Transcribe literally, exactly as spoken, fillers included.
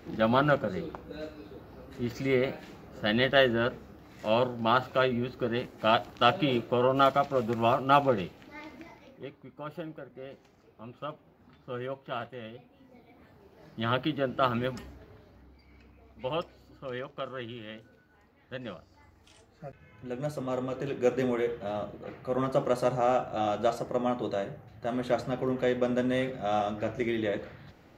जमा न करें, इसलिए सैनिटाइज़र और मास्क का यूज़ करें ताकि कोरोना का प्रादुर्भाव ना बढ़े। एक प्रिकॉशन करके हम सब सहयोग चाहते हैं। यहाँ की जनता हमें बहुत सहयोग कर रही है। धन्यवाद। लग्न समारंभातील गर्दीमुळे कोरोनाचा प्रसार हा जास्त प्रमाणात होत आहे, त्यामुळे शासनाकडून काही बंधने घातली गेलेली आहेत।